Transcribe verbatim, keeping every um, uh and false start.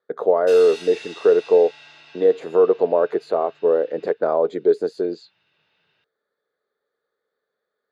acquirer of mission-critical, niche vertical market software and technology businesses.